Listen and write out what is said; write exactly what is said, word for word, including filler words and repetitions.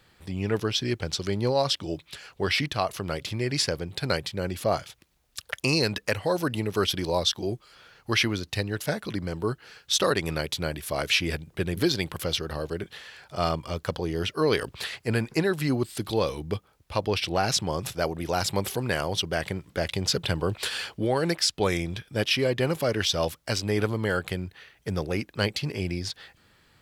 at the University of Pennsylvania Law School, where she taught from nineteen eighty-seven to nineteen ninety-five, and at Harvard University Law School, where she was a tenured faculty member starting in nineteen ninety-five. She had been a visiting professor at Harvard um, a couple of years earlier. In an interview with The Globe, published last month, that would be last month from now, so back in back in September, Warren explained that she identified herself as Native American in the late nineteen eighties